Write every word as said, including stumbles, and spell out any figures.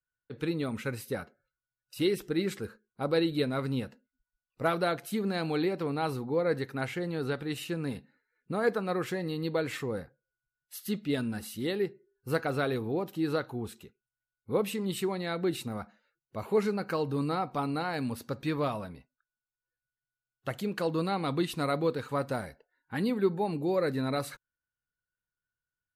при нем шерстят. Все из пришлых, аборигенов нет. Правда, активные амулеты у нас в городе к ношению запрещены, но это нарушение небольшое. Степенно сели, заказали водки и закуски. В общем, ничего необычного. Похоже на колдуна по найму с подпевалами. Таким колдунам обычно работы хватает. Они в любом городе на расход